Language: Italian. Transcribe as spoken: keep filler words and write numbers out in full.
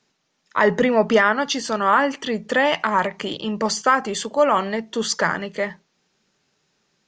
Al primo piano ci sono altri tre archi impostati su colonne tuscaniche.